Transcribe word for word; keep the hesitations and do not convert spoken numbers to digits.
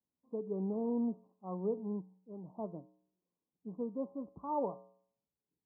that your names are written in heaven. You see, this is power.